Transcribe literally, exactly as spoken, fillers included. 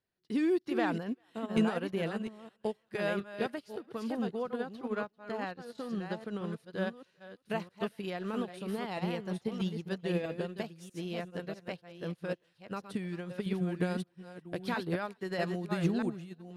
ut i Vänern, mm. i norra delen. Och eh, jag växte upp på en bondgård och jag tror att det här sunda förnuftet, rätt och fel, men också närheten till livet, döden, växtligheten, respekten för naturen, för jorden. Jag kallar ju alltid det moder jord.